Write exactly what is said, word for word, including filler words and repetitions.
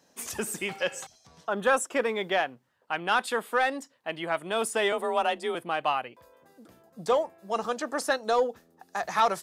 to see this. I'm just kidding again. I'm not your friend, and you have no say over what I do with my body. Don't one hundred percent know how to